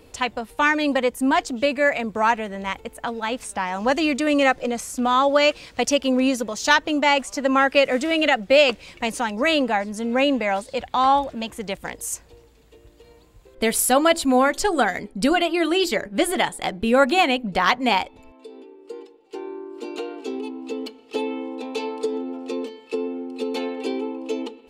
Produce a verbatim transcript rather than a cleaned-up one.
type of farming, but it's much bigger and broader than that. It's a lifestyle. And whether you're doing it up in a small way by taking reusable shopping bags to the market or doing it up big by installing rain gardens and rain barrels, it all makes a difference. There's so much more to learn. Do it at your leisure. Visit us at be organic dot net.